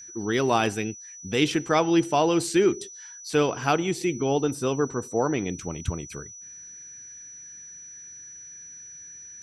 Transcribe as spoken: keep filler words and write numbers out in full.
realizing they should probably follow suit. So how do you see gold and silver performing in twenty twenty-three?